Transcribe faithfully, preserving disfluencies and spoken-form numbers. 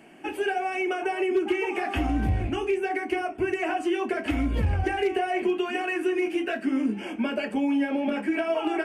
奴らは未だに無計画、乃木坂カップで恥をかく、やりたいことやれずに帰宅、また今夜も枕を濡ら